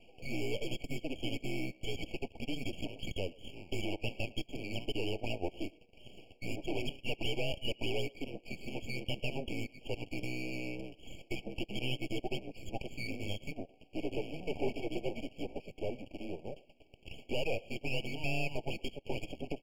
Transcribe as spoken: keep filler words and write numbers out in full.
Claro, si pegaría, no, porque eso, por ese punto